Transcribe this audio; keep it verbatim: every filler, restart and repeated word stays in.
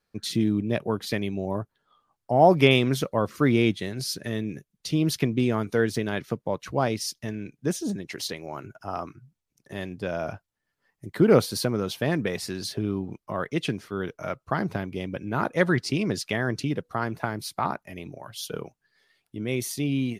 to networks anymore. All games are free agents, and teams can be on Thursday Night Football twice. And this is an interesting one. Um, and uh, and kudos to some of those fan bases who are itching for a primetime game, but not every team is guaranteed a primetime spot anymore. So you may see